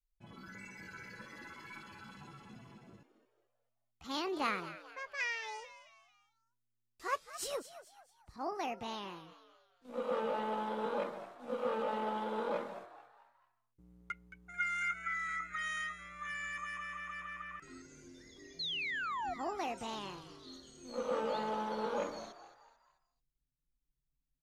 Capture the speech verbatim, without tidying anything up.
Panda. Bye-bye. Achoo! Polar bear. Polar bear.